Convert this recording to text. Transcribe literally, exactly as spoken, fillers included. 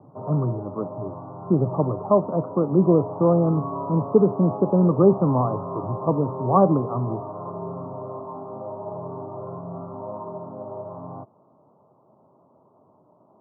Emory University. He's a public health expert, legal historian, and citizenship and immigration law expert. He published widely on these.